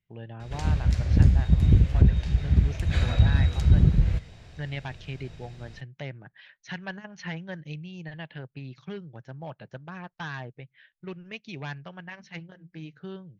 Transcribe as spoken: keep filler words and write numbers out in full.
เลยนะว่าหลังจากฉันน่ะพอนึกนึกรู้สึกตัวได้ว่าเงินเงินในบัตรเครดิตวงเงินฉันเต็มอะฉันมานั่งใช้เงินไอ้หนี้นั้นน่ะเธอปีครึ่งกว่าจะหมดอะจะบ้าตายไปลุ้นไม่กี่วันต้องมานั่งใช้เงินปีครึ่ง